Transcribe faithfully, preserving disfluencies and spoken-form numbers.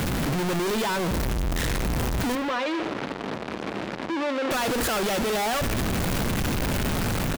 ดูมันรู้หรือยังรู้ไหมเรื่องมันกลายเป็นข่าวใหญ่ไปแล้ว